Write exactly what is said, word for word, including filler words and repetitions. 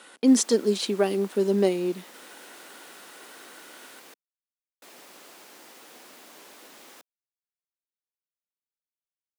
Instantly she rang for the maid.